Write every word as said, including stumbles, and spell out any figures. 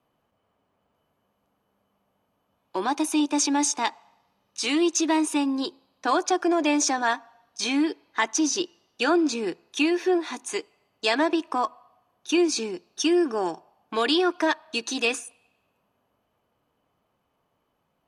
お待たせいたしました。じゅういちばん線に到着の電車はじゅうはちじよんじゅうきゅうふん発やまびこきゅうじゅうきゅうごう盛岡行きです。